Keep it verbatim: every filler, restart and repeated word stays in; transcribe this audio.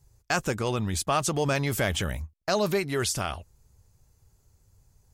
Ethical and responsible manufacturing. Elevate your style.